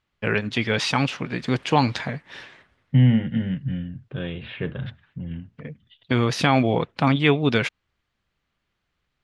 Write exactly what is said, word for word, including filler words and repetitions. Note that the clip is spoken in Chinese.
的人这个相处的这个状态。嗯嗯嗯，对，是的，嗯就像我当业务的时